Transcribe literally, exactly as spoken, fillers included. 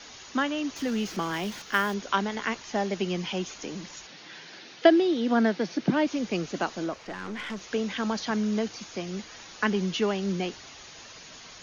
My name's Louise Mai, and I'm an actor living in Hastings. For me, one of the surprising things about the lockdown has been how much I'm noticing and enjoying nature.